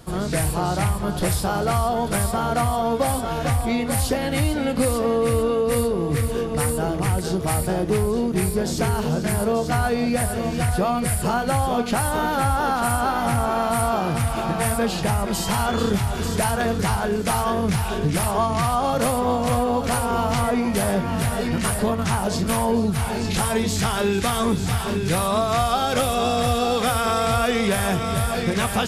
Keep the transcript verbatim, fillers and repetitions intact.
به حرم تو سلام مرا این چنین گو منم از غم دوری صحنه رقیه جان هلاکت نوشتم سر در قلبم یا رقیه مکن از نو کری سلبم یا رقیه نفس